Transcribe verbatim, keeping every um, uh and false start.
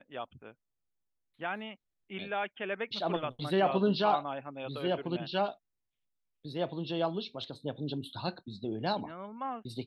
yaptı. Yani illa kelebek mi işte fırlatmak bize yapılınca, lazım? Bize yapılınca bize yapılınca yanlış, başkasına yapılınca müstahak, bizde öyle ama. İnanılmaz. Bizde